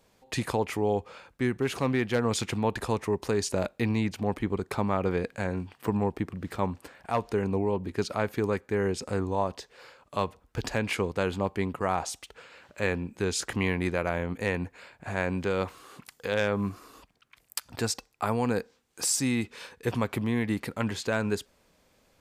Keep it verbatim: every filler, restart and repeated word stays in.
multicultural. British Columbia in general is such a multicultural place that it needs more people to come out of it and for more people to become out there in the world, because I feel like there is a lot of potential that is not being grasped in this community that I am in. And uh, um, just I want to see if my community can understand this